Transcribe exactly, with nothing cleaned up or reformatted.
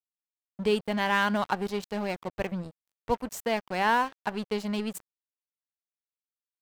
dejte na ráno a vyřešte ho jako první. Pokud jste jako já a víte, že nejvíc